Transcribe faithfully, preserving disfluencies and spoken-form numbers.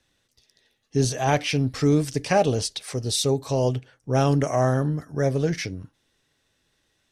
His action proved the catalyst for the so-called Round Arm Revolution.